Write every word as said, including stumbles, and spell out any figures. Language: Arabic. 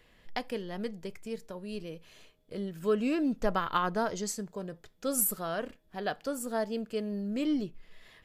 أكل لمدة كتير طويلة الفوليوم تبع أعضاء جسمكم بتصغر. هلأ بتصغر يمكن ملي،